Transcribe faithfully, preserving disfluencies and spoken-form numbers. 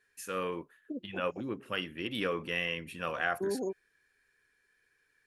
So, you know, we would play video games, you know, after mm-hmm.